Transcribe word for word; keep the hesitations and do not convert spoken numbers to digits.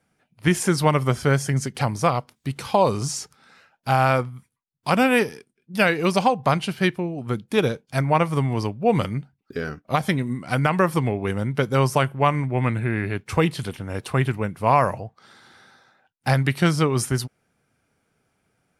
this is one of the first things that comes up because uh, I don't know, you know, it was a whole bunch of people that did it, and one of them was a woman. Yeah. I think a number of them were women, but there was like one woman who had tweeted it, and her tweet went viral. And because it was this